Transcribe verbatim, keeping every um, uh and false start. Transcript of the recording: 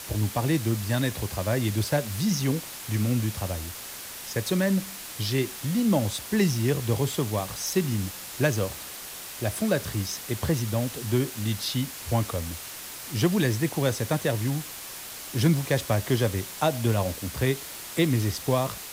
pour nous parler de bien-être au travail et de sa vision du monde du travail. Cette semaine, j'ai l'immense plaisir de recevoir Céline Lazorte, la fondatrice et présidente de Litchi point com. Je vous laisse découvrir cette interview. Je ne vous cache pas que j'avais hâte de la rencontrer et mes espoirs